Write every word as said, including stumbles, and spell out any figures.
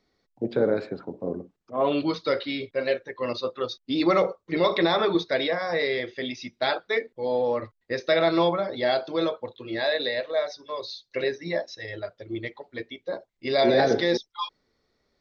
Muchas gracias, Juan Pablo. No, un gusto aquí tenerte con nosotros. Y bueno, primero que nada me gustaría eh, felicitarte por esta gran obra. Ya tuve la oportunidad de leerla hace unos tres días, eh, la terminé completita y la verdad es que es